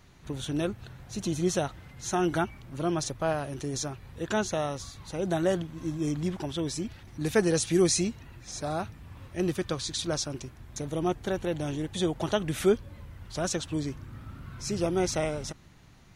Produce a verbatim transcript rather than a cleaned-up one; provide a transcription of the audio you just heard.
professionnels, si tu utilises ça sans gants, vraiment c'est pas intéressant. Et quand ça, ça est dans l'air libre comme ça aussi, le fait de respirer aussi, ça a un effet toxique sur la santé. C'est vraiment très très dangereux. Puis au contact du feu, ça va s'exploser. Si jamais ça... ça